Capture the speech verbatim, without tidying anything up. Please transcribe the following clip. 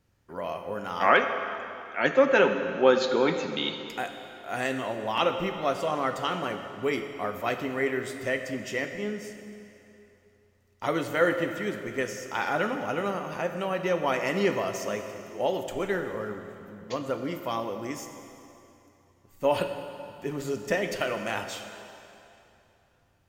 Raw or not. I, I thought that it was going to be. I, and a lot of people I saw on our timeline, wait, are Viking Raiders tag team champions? I was very confused because I, I don't know. I don't know. I have no idea why any of us, like all of Twitter or ones that we follow at least, thought it was a tag title match.